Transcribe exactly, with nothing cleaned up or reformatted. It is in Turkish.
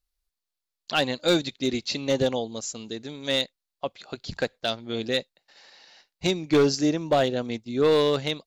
Aynen, övdükleri için neden olmasın dedim ve hakikaten böyle hem gözlerim bayram ediyor hem